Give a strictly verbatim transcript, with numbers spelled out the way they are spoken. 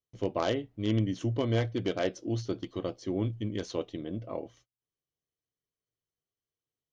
Vorbei nehmen die Supermärkte bereits Osterdekoration in ihr Sortiment auf.